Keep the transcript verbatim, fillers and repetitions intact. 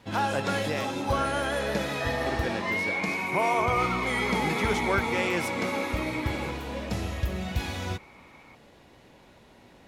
a day. Would have been a disaster. And the Jewish workday is